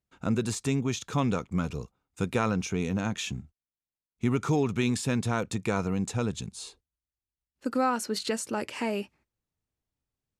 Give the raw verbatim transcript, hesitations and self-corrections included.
and the Distinguished Conduct Medal for gallantry in action. He recalled being sent out to gather intelligence. The grass was just like hay.